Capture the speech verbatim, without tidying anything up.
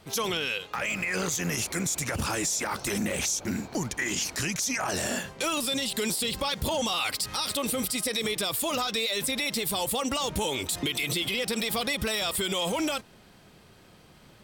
Dschungel. Ein irrsinnig günstiger Preis jagt den nächsten. Und ich krieg sie alle. Irrsinnig günstig bei ProMarkt. achtundfünfzig Zentimeter Full H D L C D T V von Blaupunkt. Mit integriertem D V D-Player für nur hundert...